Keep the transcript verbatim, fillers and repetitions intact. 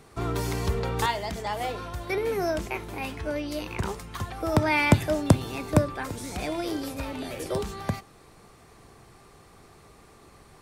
Đây, lại từ đầu đi. Kính thưa các thầy cô giáo, thưa ba, thưa mẹ, thưa toàn thể quý vị đại biểu.